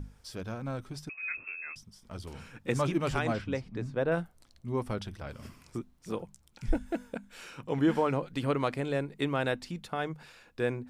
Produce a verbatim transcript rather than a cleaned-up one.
Das Wetter an der Küste. Also es immer, gibt immer kein schlechtes hm? Wetter. Nur falsche Kleidung. So. Und wir wollen dich heute mal kennenlernen in meiner Tea Time, denn